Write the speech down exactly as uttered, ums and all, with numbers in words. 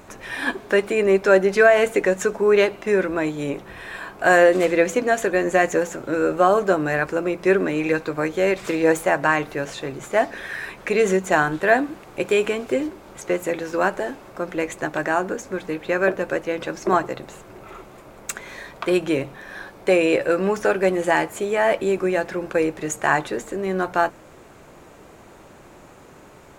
Pati jinai tuo didžiuojasi, kad sukūrė pirmąjį nevyriausybinės organizacijos valdomą ir aplamai pirmąjį Lietuvoje ir trijose Baltijos šalyse krizių centrą teikianti specializuotą kompleksinę pagalbą smurtą ir prievartą patiriančioms moterims. Taigi, tai mūsų organizacija, jeigu ją trumpai pristačius, jinai nuo pat